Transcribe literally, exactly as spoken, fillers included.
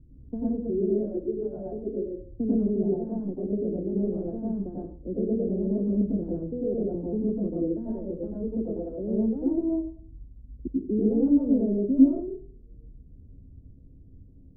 Y luego de la elección